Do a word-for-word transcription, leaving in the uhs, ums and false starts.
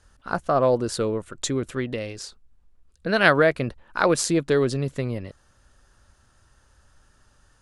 I thought all this over for two or three days, and then I reckoned I would see if there was anything in it.